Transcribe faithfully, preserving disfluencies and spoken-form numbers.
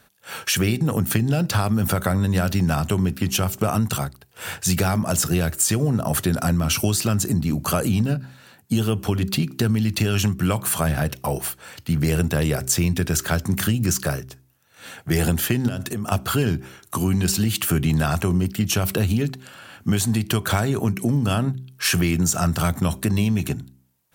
Schweden und Finnland haben im vergangenen Jahr die NATO-Mitgliedschaft beantragt. Sie gaben als Reaktion auf den Einmarsch Russlands in die Ukraine ihre Politik der militärischen Blockfreiheit auf, die während der Jahrzehnte des Kalten Krieges galt. Während Finnland im April grünes Licht für die NATO-Mitgliedschaft erhielt, müssen die Türkei und Ungarn Schwedens Antrag noch genehmigen.